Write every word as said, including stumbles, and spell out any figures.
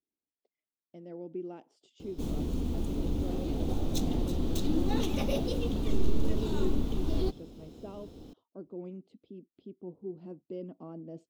And there will be lots to choose from. Just myself, or going to pe people who have been on this